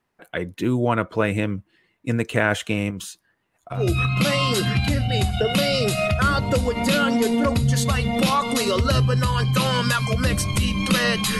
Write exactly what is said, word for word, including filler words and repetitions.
I do want to play him in the cash games. Uh, Lane, give me the lane. I'll throw it down your throat just like Barkley or Lebanon Dawn, Malcolm X, deep thread.